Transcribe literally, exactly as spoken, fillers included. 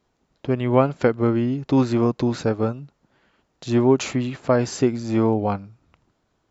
twenty one February two Zero two seven Zero three five six Zero one